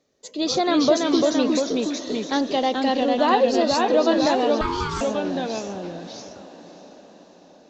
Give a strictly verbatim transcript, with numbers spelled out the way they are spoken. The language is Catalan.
Creixen en boscos mixtos, encara que rurals es troben de vegades.